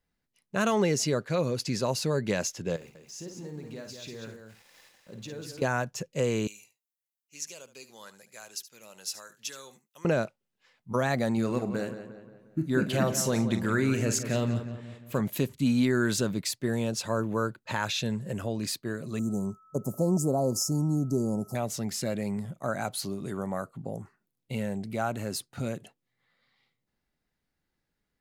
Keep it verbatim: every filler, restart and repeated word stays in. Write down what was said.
Not only is he our co-host, he's also our guest today. Sitting in the guest chair, uh, Joe's got a, he's got a big one that God has put on his heart. Joe, I'm going to brag on you a little bit. Your counseling degree has come from fifty years of experience, hard work, passion, and Holy Spirit leading. But the things that I have seen you do in a counseling setting are absolutely remarkable. And God has put